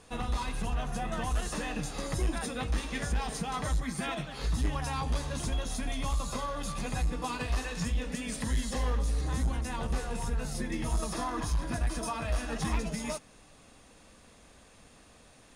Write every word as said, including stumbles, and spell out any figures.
Move to the Beacon Southside representing. You are now witnessing a city on the verge, connected by the energy of these three words. You are now witnessing a city on the verge, connected by the energy of these